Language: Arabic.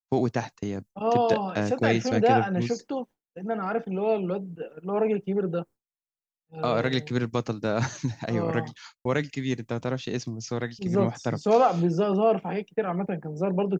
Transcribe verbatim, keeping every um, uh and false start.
فوق وتحت، هي بتبدأ اه آه، تصدق كويس الفيلم وبعد كده ده انا بتبوظ. شفته، لان انا عارف اللي هو الواد اللي هو الراجل الكبير ده. اه الراجل اه. الكبير البطل ده ايوه الراجل، آه، هو راجل كبير انت ما تعرفش اسمه، بس هو راجل كبير بالظبط، محترم. بس هو لا، بيظهر في حاجات كتير عامة، كان ظهر برضه